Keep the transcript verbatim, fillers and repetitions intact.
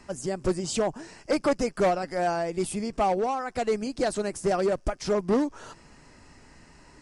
Troisième position. Et côté corde, euh, il est suivi par War Academy qui a son extérieur Patrol Blue.